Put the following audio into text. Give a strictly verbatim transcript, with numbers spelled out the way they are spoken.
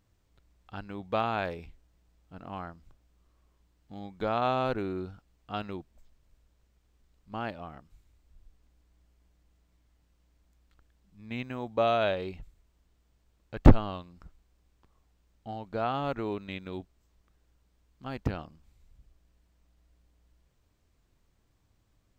Anubai, an arm. Ugaru anup, my arm. Ninubai, a tongue. Ugaru ninup, my tongue.